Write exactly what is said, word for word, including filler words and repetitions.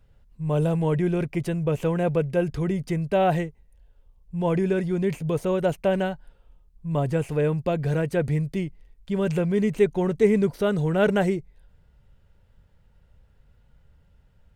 मला modular kitchen बसवण्याबद्दल थोडी चिंता आहे. मॉड्युलर युनिट्स बसवत असताना माझ्या स्वयंपाकघराच्या भिंती किंवा जमिनीचे कोणतेही नुकसान होणार नाही.